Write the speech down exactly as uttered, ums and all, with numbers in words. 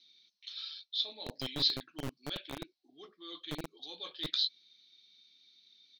Some of these include metal, woodworking, robotics,